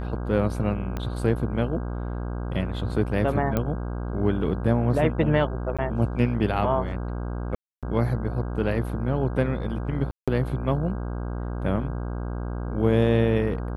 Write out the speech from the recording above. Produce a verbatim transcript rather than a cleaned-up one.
بيحط مثلا شخصية في دماغه، يعني شخصية لعيب في تمام. دماغه، واللي قدامه لعيب في مثلا دماغه، تمام. هما اتنين بيلعبوا اه. يعني. واحد بيحط لعيب في دماغه والتاني الاتنين بيحطوا لعيب في دماغهم. تمام. و